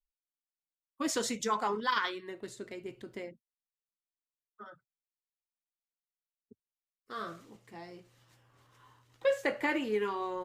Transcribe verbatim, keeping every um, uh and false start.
Questo si gioca online, questo che hai detto te. Ah, ah, ok. Questo è carino.